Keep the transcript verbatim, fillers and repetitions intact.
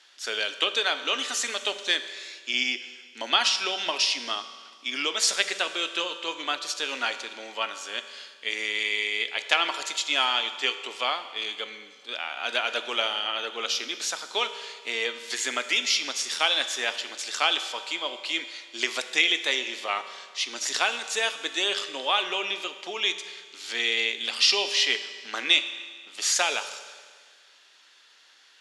בסדר, על טוטנהאם לא נכנסים לטופ עשר, היא ממש לא מרשימה, היא לא משחקת הרבה יותר טוב במנצ'סטר יונייטד במובן הזה, הייתה לה מחצית שנייה יותר טובה, גם עד, עד, הגול, עד הגול השני בסך הכל, וזה מדהים שהיא מצליחה לנצח, שהיא מצליחה לפרקים ארוכים לבטל את היריבה, שהיא מצליחה לנצח בדרך נורא לא ליברפולית, ולחשוב שמנה וסלח